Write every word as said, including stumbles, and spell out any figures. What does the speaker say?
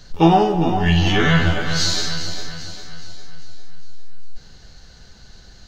Oh, yes.